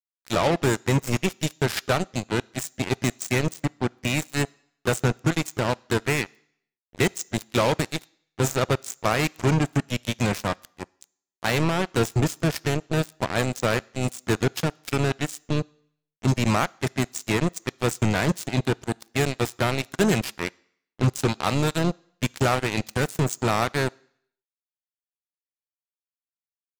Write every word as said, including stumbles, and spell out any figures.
glaube, wenn sie richtig verstanden wird, ist die Effizienzhypothese das Natürlichste auf der Welt. Letztlich glaube ich, dass es aber zwei Gründe für die Gegnerschaft gibt. Einmal das Missverständnis, vor allem seitens der Wirtschaftsjournalisten, in die Markteffizienz etwas hinein zu interpretieren, was gar nicht drinnen steckt. Und zum anderen die klare Interessenslage